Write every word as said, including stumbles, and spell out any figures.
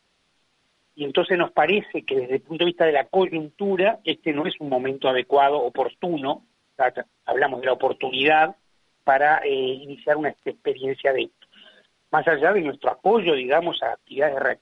y entonces nos parece que desde el punto de vista de la coyuntura, este no es un momento adecuado, oportuno, hablamos de la oportunidad para eh, iniciar una experiencia de esto. Más allá de nuestro apoyo, digamos, a actividades